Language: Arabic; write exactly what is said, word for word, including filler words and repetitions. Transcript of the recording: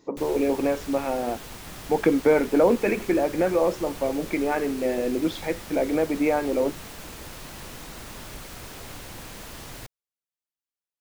برضه اغنيه اغنيه اسمها موكن بيرد. لو انت ليك في الاجنبي اصلا فممكن يعني ن- ندوس في حته الاجنبي دي، يعني لو انت.